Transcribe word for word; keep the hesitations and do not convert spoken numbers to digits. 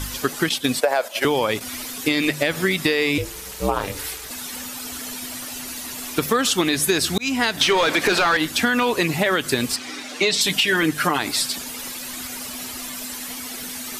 for Christians to have joy in everyday life. The first one is this: we have joy because our eternal inheritance is secure in Christ.